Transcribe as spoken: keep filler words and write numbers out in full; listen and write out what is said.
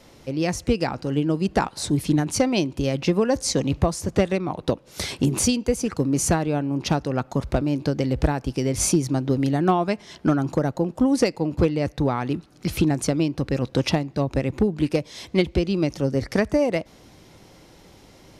Li ha spiegato le novità sui finanziamenti e agevolazioni post terremoto. In sintesi, il commissario ha annunciato l'accorpamento delle pratiche del sisma duemilanove, non ancora concluse, con quelle attuali, il finanziamento per ottocento opere pubbliche nel perimetro del cratere